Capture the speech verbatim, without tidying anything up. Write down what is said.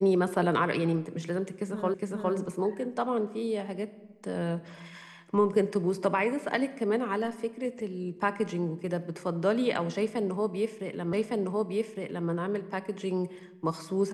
مثلًا عر يعني مت مش لازم تتكسر خالص تتكسر خالص، بس ممكن طبعًا في حاجات ممكن تبوظ. طب عايزة أسألِك كمان على فكرة الpackaging وكده، بتفضّلي أو شايفة إن هو بيفرق لمّا شايفة إن هو بيفرق لمّا نعمل packaging مخصوص